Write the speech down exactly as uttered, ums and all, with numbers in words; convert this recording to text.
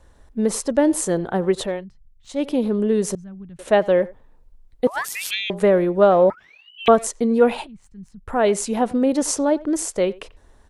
"Mister Benson," I returned, shaking him loose as I would a feather, "it's all very well, but in your haste and surprise you have made a slight mistake.